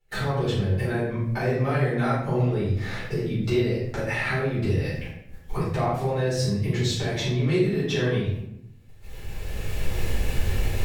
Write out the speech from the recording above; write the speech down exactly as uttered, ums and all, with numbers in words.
accomplishment. And I, I admire not only that you did it, but how you did it. With thoughtfulness and introspection, you made it a journey.